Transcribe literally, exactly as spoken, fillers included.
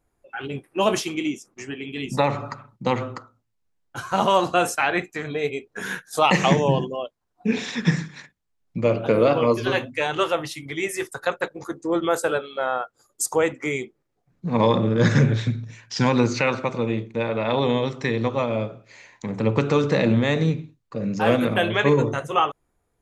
لغه مش انجليزي، مش بالانجليزي. دارك دارك. اه والله، بس عرفت منين؟ صح هو والله. دارك انا ده لما قلت مظبوط. لك لغه مش انجليزي افتكرتك ممكن تقول مثلا سكويد جيم. اه. عشان هو اللي اشتغل الفترة دي. لا لا، أول ما قلت لغة، ما أنت لو كنت قلت ألماني كان انا زمان قلت الماني كنت عرفوه. هتقول على